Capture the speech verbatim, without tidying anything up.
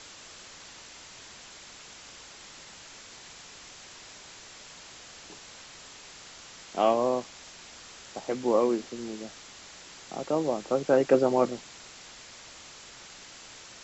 اه، بحبه قوي الفيلم ده. اه طبعا اتفرجت عليه كذا مرة.